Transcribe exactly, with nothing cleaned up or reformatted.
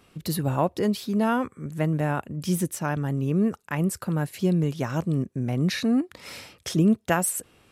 Gibt es überhaupt in China, wenn wir diese Zahl mal nehmen, eins Komma vier Milliarden Menschen? Klingt das